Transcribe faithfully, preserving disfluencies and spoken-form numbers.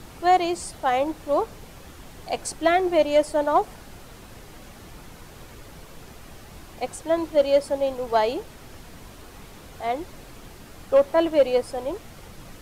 Where is find, prove, explain variation of explain variation in y and total variation in